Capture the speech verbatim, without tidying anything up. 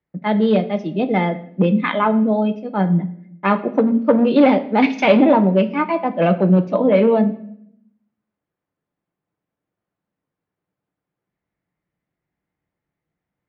Tao đi là tao chỉ biết là đến Hạ Long thôi, chứ còn tao cũng không không nghĩ là Bãi Cháy nó là một cái khác ấy, tao tưởng là cùng một chỗ đấy luôn.